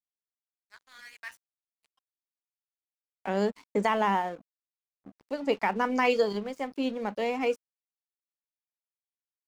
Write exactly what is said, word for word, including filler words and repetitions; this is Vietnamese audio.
Ừ, thực ra là cũng phải cả năm nay rồi mới xem phim nhưng mà tôi hay